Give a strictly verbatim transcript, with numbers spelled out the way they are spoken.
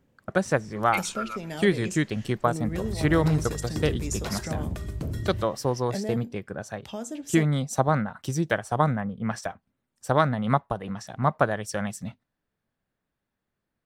私たちは きゅうじゅうきゅうてんきゅうパーセント 狩猟民族として生きてきました。ちょっと想像してみてください。急にサバンナ、気づいたらサバンナにいました。サバンナにマッパでいました。マッパである必要はないですね。